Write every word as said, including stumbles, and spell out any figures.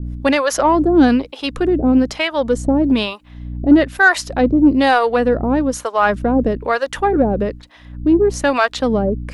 When it was all done, he put it on the table beside me, and at first I didn't know whether I was the live rabbit or the toy rabbit. We were so much alike.